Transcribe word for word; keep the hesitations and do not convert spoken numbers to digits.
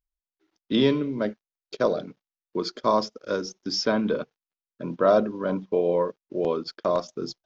Ian McKellen was cast as Dussander and Brad Renfro was cast as